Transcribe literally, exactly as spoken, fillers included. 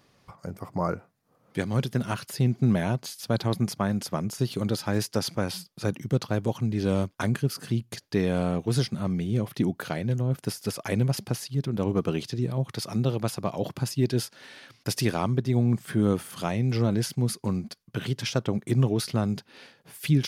einfach mal. Wir haben heute den achtzehnten März zweitausendzweiundzwanzig und das heißt, dass seit über drei Wochen dieser Angriffskrieg der russischen Armee auf die Ukraine läuft. Das ist das eine, was passiert und darüber berichtet ihr auch. Das andere, was aber auch passiert ist, dass die Rahmenbedingungen für freien Journalismus und Berichterstattung in Russland viel